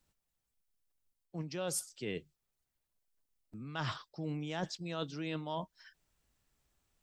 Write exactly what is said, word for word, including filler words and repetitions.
اونجاست که محکومیت میاد روی ما